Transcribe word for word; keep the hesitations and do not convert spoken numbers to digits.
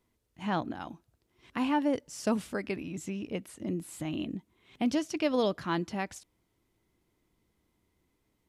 Hell no. I have it so friggin' easy. It's insane. And just to give a little context,